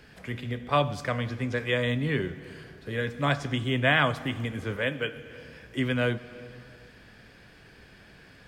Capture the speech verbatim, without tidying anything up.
drinking at pubs, coming to things like the A N U. So, you know, it's nice to be here now speaking at this event, but even though